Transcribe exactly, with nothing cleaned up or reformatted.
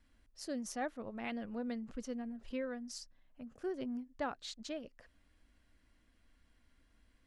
Soon several men and women put in an appearance, including Dutch Jake.